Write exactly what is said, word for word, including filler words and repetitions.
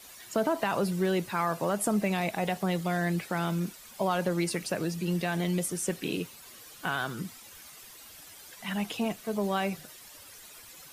So I thought that was really powerful. That's something I, I definitely learned from a lot of the research that was being done in Mississippi. Um, and I can't for the life